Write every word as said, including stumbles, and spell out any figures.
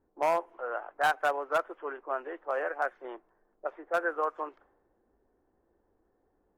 ما ده دوازده تا تولید کننده تایر هستیم و سیصد هزار تن